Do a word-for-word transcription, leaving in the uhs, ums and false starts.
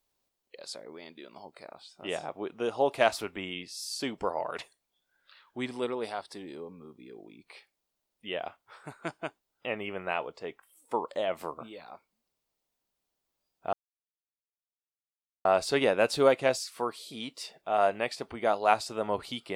Yeah, sorry, we ain't doing the whole cast. That's... Yeah, we, the whole cast would be super hard. We'd literally have to do a movie a week. Yeah. And even that would take forever. Yeah. Uh, uh, so yeah, that's who I cast for Heat. Uh, next up, we got Last of the Mohicans.